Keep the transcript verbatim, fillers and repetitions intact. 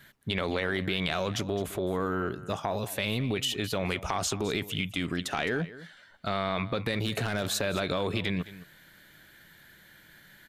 you know, Larry being eligible for the Hall of Fame, which is only possible if you do retire. Um, but then he kind of said like, oh, he didn't